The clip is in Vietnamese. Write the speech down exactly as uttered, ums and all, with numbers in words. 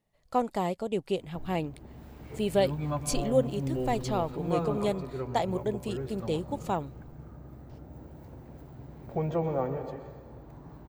con cái có điều kiện học hành. Vì vậy, chị luôn ý thức vai trò của người công nhân tại một đơn vị kinh tế quốc phòng.